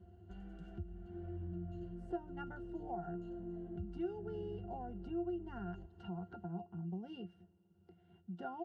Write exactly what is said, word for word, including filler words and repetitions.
So number four, do we or do we not talk about unbelief? Don't